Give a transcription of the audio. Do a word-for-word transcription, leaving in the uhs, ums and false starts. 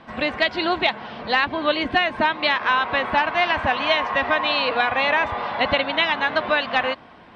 Prisca Chilufya, la futbolista de Zambia, a pesar de la salida de Stephanie Barreras, le termina ganando por el carril.